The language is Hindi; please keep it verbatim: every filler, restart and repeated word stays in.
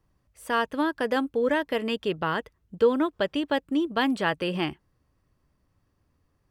सातवां कदम पूरा करने के बाद दोनों पति पत्नी बन जाते हैं।